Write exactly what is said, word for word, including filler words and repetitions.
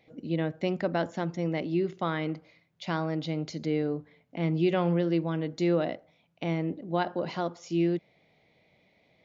You know, think about something that you find challenging to do and you don't really want to do it, and what helps you.